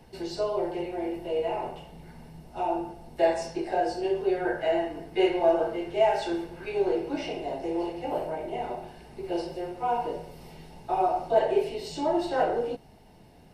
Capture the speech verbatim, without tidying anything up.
For solar getting ready to fade out. Um, that's because nuclear and big oil and big gas are really pushing that. They want to kill it right now because of their profit. Uh, but if you sort of start looking